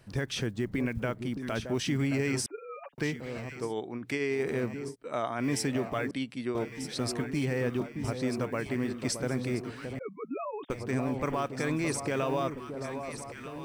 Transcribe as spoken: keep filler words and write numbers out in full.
अध्यक्ष जेपी नड्डा की ताजपोशी हुई है इस तो उनके आने से जो पार्टी की जो संस्कृति है या जो भारतीय जनता पार्टी में किस तरह के बदलाव हो सकते हैं उन पर बात करेंगे। इसके अलावा